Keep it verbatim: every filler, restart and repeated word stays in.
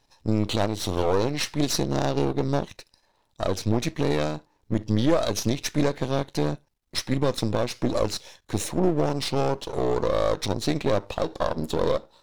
ein kleines Rollenspielszenario gemacht, als Multiplayer, mit mir als Nichtspielercharakter, spielbar zum Beispiel als Cthulhu One-Shot oder John Sinclair Pulp-Abenteuer